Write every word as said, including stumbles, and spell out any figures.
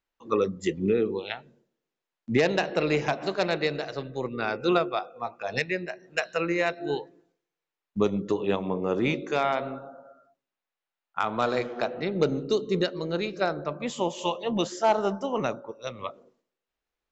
kalau jin dulu ya. Dia tidak terlihat tuh karena dia tidak sempurna, itulah Pak. Makanya dia tidak tidak terlihat Bu. Bentuk yang mengerikan. Ah, malaikat ini bentuk tidak mengerikan, tapi sosoknya besar tentu menakutkan Pak.